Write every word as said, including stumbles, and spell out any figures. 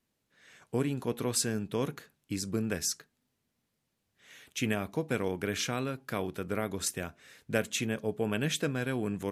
Ori încotro se întorc, izbândesc. Cine acoperă o greșeală, caută dragostea, dar cine o pomenește mereu în